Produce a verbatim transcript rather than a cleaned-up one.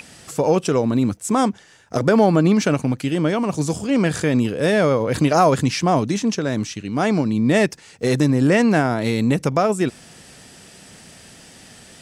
הופעות של האומנים עצמם, הרבה מהאומנים שאנחנו מכירים היום, אנחנו זוכרים איך נראה, או איך נראה, או איך נשמע האודישן שלהם, שירי מימון, נינט, עדן אלנה, נטע ברזיל.